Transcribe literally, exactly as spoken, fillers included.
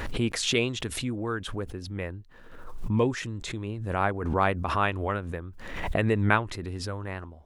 He exchanged a few words with his men, motioned to me that I would ride behind one of them, and then mounted his own animal.